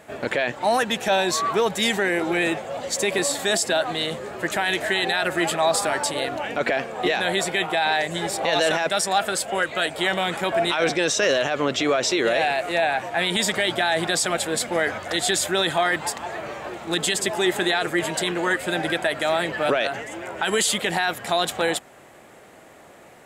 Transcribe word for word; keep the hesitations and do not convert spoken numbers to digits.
Okay. Only because Will Deaver would stick his fist up me for trying to create an out-of-region all-star team. Okay, yeah. Even though he's a good guy and he's yeah, awesome, does a lot for the sport, but Guillermo and Copanico... I was going to say, that happened with G Y C, right? Yeah, yeah. I mean, he's a great guy. He does so much for the sport. It's just really hard logistically for the out-of-region team to work, for them to get that going. But right. uh, I wish you could have college players